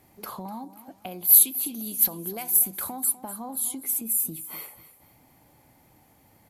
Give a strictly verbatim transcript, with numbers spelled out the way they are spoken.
trempe, elle s'utilise en glacis transparents successifs.